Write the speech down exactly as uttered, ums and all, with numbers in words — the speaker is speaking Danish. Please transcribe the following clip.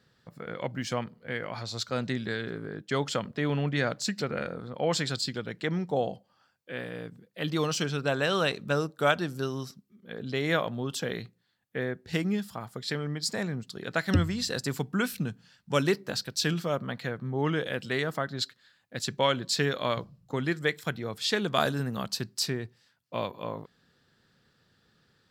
oplyse om, øh, og har så skrevet en del øh, jokes om. Det er jo nogle af de her artikler, der, oversigtsartikler, der gennemgår øh, alle de undersøgelser, der er lavet af, hvad gør det ved øh, læger at modtage øh, penge fra for eksempel medicinalindustri. Og der kan man jo vise, at altså, det er forbløffende, hvor lidt der skal til, for at man kan måle, at læger faktisk er tilbøjelige til at gå lidt væk fra de officielle vejledninger til, til at, at